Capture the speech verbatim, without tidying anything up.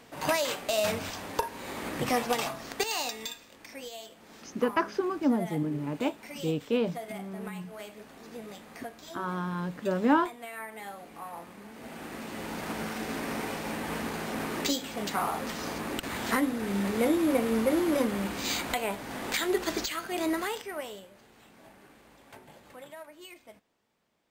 plate is because when it spins, it creates. 진짜 딱 스무 개만 질문해야 돼? 네 개? So that the microwave is evenly cooking. 아, 그러면? And there are no um, peaks and troughs. Okay, time to put the chocolate in the microwave. Put it over here, said